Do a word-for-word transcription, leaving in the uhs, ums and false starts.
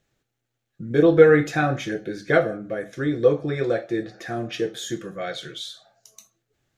Middlebury Township is governed by three locally elected Township Supervisors.